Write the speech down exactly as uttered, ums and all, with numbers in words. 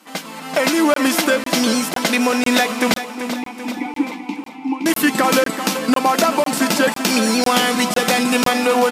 Anyway, me step, me stack the money like the me fi collect. No matter bounce check, me want richer than the man we